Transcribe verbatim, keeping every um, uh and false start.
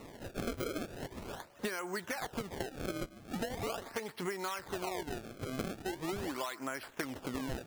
you know, we get some people like things to be nice and orderly. People really like most things to be nice.